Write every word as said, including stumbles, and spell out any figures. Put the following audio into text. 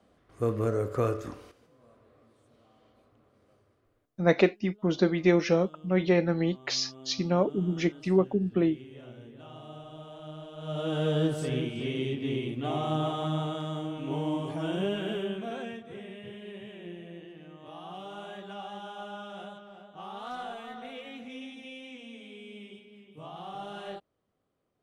wabarakatuh. En aquest tipus de videojoc no hi ha enemics, sinó un objectiu a complir.